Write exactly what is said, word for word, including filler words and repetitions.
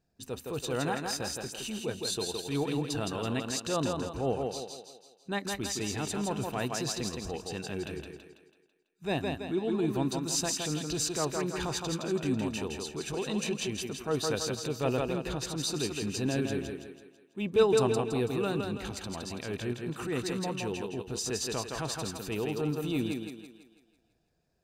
The footer and access the QWeb source for your internal and external reports. Next we see how to modify existing reports in Odoo. Then we will move on to the section Discovering Custom Odoo Modules, which will introduce the process of developing custom solutions in Odoo. We build on what we have learned in customizing Odoo and create a module that will persist our custom field and view.